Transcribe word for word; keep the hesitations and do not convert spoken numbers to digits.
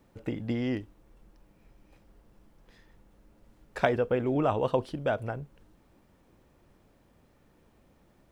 ติดีใครจะไปรู้ล่ะว่าเขาคิดแบบนั้น